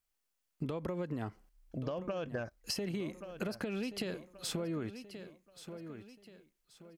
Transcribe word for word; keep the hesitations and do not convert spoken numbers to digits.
Доброго дня. Доброго дня. Сергей, расскажите свою...